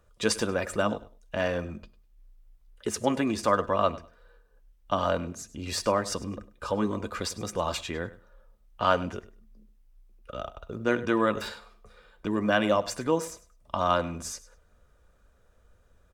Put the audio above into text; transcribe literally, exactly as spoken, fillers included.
just to the next level. Um, it's one thing you start a brand and you start something coming on to Christmas last year, and uh, there there were there were many obstacles, and